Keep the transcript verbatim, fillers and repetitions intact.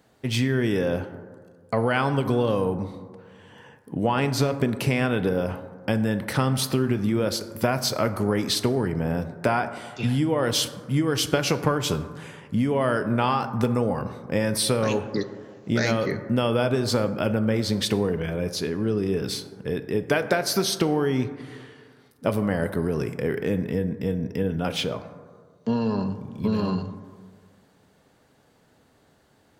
Nigeria, around the globe, winds up in Canada, and then comes through to the U S. That's a great story, man. That yeah. you are a, you are a special person. You are not the norm, and so Thank you, you Thank know, you. no, that is a, an amazing story, man. It's it really is. It, it that that's the story of America, really, in in in, in a nutshell. Mm, you mm. know.